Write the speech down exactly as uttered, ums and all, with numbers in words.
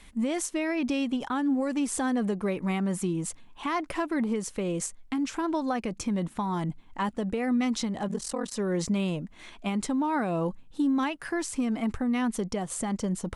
This very day the unworthy son of the great Ramesses had covered his face and trembled like a timid fawn at the bare mention of the sorcerer's name, and tomorrow he might curse him and pronounce a death sentence upon